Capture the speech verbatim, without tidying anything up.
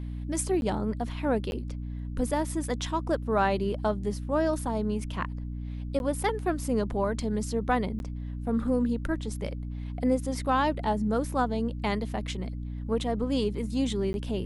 Mister Young of Harrogate possesses a chocolate variety of this Royal Siamese cat. It was sent from Singapore to Mister Brennand, from whom he purchased it, and is described as most loving and affectionate, which I believe is usually the case.